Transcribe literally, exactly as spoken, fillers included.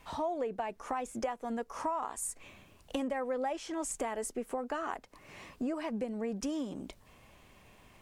holy by Christ's death on the cross in their relational status before God. You have been redeemed.